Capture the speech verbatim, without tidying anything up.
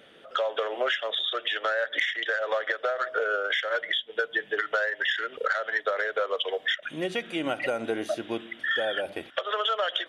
Qaldırılmış hansısa cinayət işi ilə əlaqədar e, şahid qismində dindirilməyi üçün həmin idarəyə dəvət olunmuşam. Necə qiymətləndirirsiniz bu dəvəti? Azərbaycan hakimiyyəti